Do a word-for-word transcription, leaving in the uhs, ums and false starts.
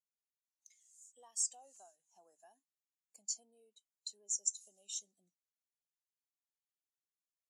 Lastovo, however, continued to resist Venetian in